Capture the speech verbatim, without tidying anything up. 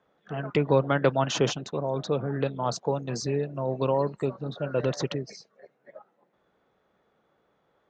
Anti-government demonstrations were also held in Moscow, Nizhny Novgorod, Kyrgyz and other cities.